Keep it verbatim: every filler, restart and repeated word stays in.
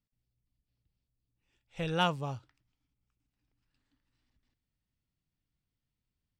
Helava.